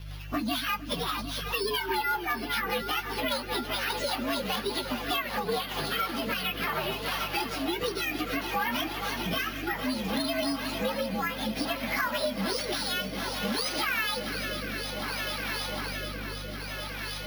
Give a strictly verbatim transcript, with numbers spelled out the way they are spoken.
Well, you have to, Dad. But you know, we all love the colors. That's the main thing. I can't believe that it's hysterical. We actually have designer colors that's really down to performance. That's what we really, really want. And Peter Capaldi is the man, the guy.